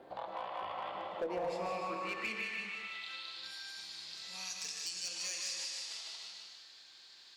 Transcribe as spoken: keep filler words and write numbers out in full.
Tadi hasil ke T V. Wah, tertinggal guys.